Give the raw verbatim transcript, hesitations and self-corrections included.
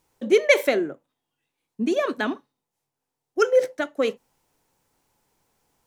dinde fello ndiyam ɗam ɓulirta koy